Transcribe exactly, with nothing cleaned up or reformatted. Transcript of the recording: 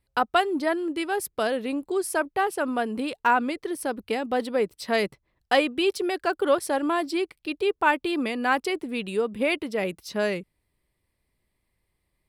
अपन जन्मदिवस पर रिंकू सबटा सम्बन्धी आ मित्रसभकेँ बजबैत छथि, एहि बीचमे ककरो शर्माजीक किटी पार्टीमे नाचैत वीडियो भेटि जाइत छै।